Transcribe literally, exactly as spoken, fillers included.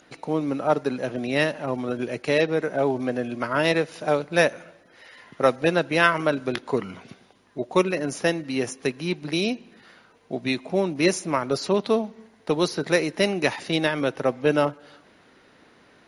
يكون من أرض الأغنياء أو من الأكابر أو من المعارف أو لا، ربنا بيعمل بالكل، وكل إنسان بيستجيب ليه وبيكون بيسمع لصوته. تبص تلاقي تنجح في نعمة ربنا